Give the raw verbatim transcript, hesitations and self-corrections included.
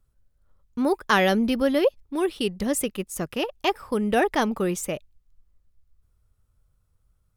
মোক আৰাম দিবলৈ মোৰ সিদ্ধ চিকিৎসকে এক সুন্দৰ কাম কৰিছে